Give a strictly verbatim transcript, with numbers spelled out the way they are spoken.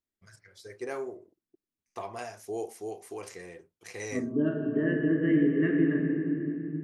ماسكة نفسها كده وطعمها فوق، فوق، فوق الخيال، طب خيال. ده ده ده زي اللبنة